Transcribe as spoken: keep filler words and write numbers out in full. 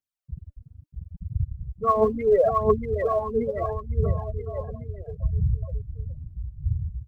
Oh yeah, oh yeah, oh yeah, oh yeah.